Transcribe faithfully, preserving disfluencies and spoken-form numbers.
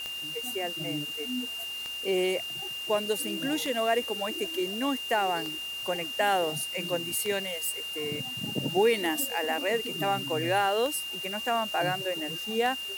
especialmente. Eh, cuando se incluyen hogares como este que no estaban conectados en condiciones este, buenas a la red, que estaban colgados y que no estaban pagando energía